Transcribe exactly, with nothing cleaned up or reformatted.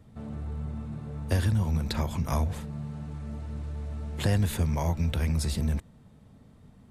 Erinnerungen tauchen auf. Pläne für morgen drängen sich in den